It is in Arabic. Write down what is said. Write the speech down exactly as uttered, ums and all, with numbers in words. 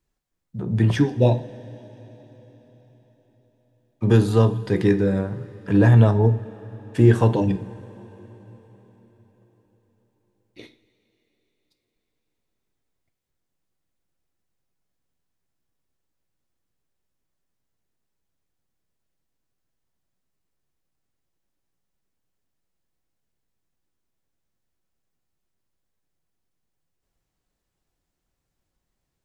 ب- بنشوف بقى. بالظبط كده، اللي احنا اهو في خطأ هنا.